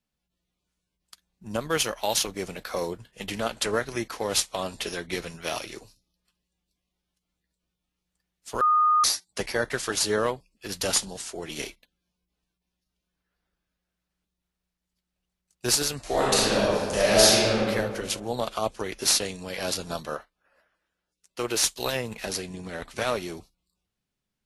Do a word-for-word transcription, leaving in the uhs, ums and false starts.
Numbers are also given a code and do not directly correspond to their given value. For instance, the character for zero is decimal forty-eight. This is important to know that S C number characters will not operate the same way as a number. Though displaying as a numeric value,